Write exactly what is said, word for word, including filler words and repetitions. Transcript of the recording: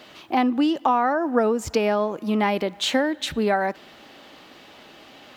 And we are Rosedale United Church. We are a